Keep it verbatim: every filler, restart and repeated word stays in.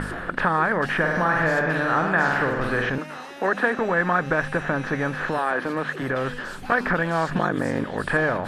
tie or check my head in an unnatural position, or take away my best defense against flies and mosquitoes by cutting off my mane or tail.